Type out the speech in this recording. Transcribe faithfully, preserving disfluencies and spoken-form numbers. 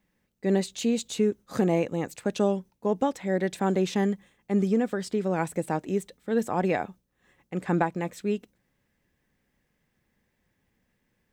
Gunas Cheese Chut Chune Lance Twitchell, Goldbelt Heritage Foundation, and the University of Alaska Southeast for this audio. And come back next week